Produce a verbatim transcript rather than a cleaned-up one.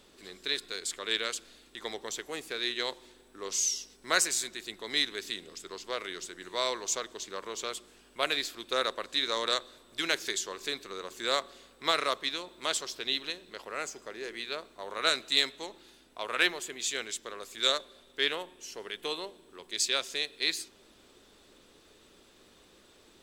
tienen tres escaleras y como consecuencia de ello los más de sesenta y cinco mil vecinos de los barrios de Bilbao, Los Arcos y Las Rosas van a disfrutar a partir de ahora de un acceso al centro de la ciudad más rápido, más sostenible, mejorarán su calidad de vida, ahorrarán tiempo, ahorraremos emisiones para la ciudad, pero sobre todo lo que se hace es